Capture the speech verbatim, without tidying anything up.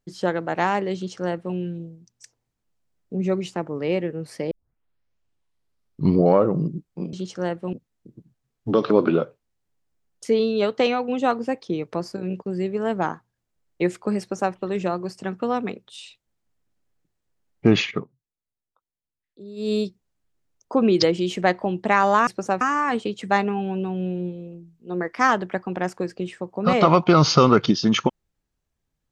A gente joga baralho, a gente leva um, um jogo de tabuleiro, não sei. Um War, um, A um gente leva um. banco imobiliário. Sim, eu tenho alguns jogos aqui, eu posso inclusive levar. Eu fico responsável pelos jogos tranquilamente. Fechou. E comida, a gente vai comprar lá, responsável- ah, a gente vai num, num, no mercado pra comprar as coisas que a gente for Eu comer. tava pensando aqui, se a gente